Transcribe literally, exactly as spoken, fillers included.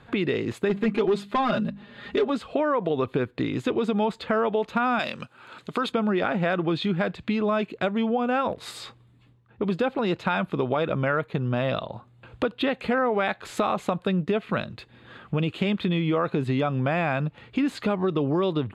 happy days. They think it was fun. It was horrible, the fifties. It was a most terrible time. The first memory I had was you had to be like everyone else. It was definitely a time for the white American male. But Jack Kerouac saw something different. When he came to New York as a young man, he discovered the world of